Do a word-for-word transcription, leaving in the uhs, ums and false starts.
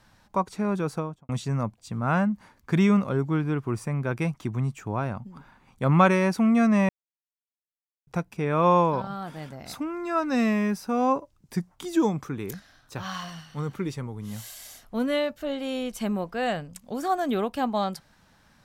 꽉 채워져서 정신은 없지만 그리운 얼굴들 볼 생각에 기분이 좋아요. 음. 연말에 송년회 부탁해요. 아, 네네. 송년회에서 듣기 좋은 플리. 자, 아... 오늘 플리 제목은요? 오늘 플리 제목은 우선은 이렇게 한번